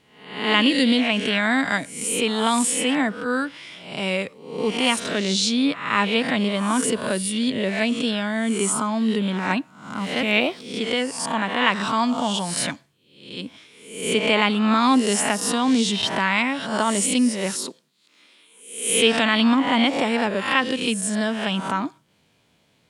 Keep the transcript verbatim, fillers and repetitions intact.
L'année deux mille vingt et un s'est lancée un peu euh, au Thé Astrologie avec un événement qui s'est produit le vingt et un décembre deux mille vingt, en fait, okay. qui était ce qu'on appelle la Grande Conjonction. Et c'était l'alignement de Saturne et Jupiter dans le signe du Verseau. C'est un alignement de planète qui arrive à peu près à tous les dix-neuf vingt ans.